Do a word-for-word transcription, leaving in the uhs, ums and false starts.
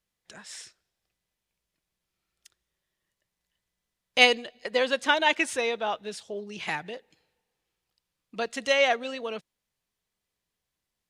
That's and there's a ton I could say about this holy habit, but today I really want to